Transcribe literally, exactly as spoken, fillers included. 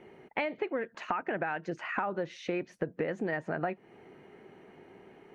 And I think we're talking about just how this shapes the business, and I'd like